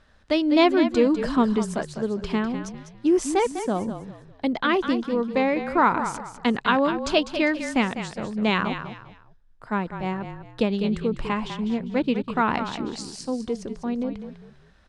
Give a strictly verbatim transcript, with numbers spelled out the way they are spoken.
They never do come to such little towns. You said so. And I think you are very cross, and I won't take care of Santa so now," cried Bab, getting into a passion, yet ready to cry, she was so disappointed.